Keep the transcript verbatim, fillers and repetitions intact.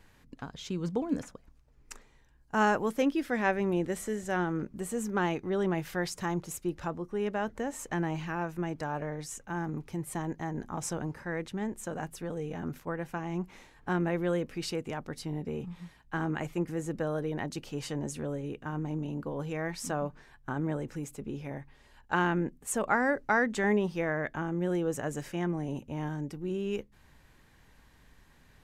uh, she was born this way. Uh, well, thank you for having me. This is um, this is my really my first time to speak publicly about this, and I have my daughter's um, consent and also encouragement, so that's really um, fortifying. Um, I really appreciate the opportunity. Mm-hmm. um, I think visibility and education is really uh, my main goal here, so mm-hmm. I'm really pleased to be here. Um, so our our journey here um, really was as a family, and we